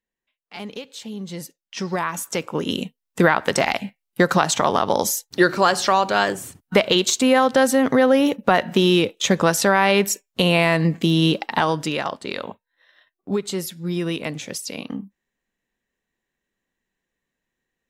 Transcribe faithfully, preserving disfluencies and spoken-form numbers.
And it changes drastically throughout the day, your cholesterol levels. Your cholesterol does? The H D L doesn't really, but the triglycerides and the L D L do, which is really interesting.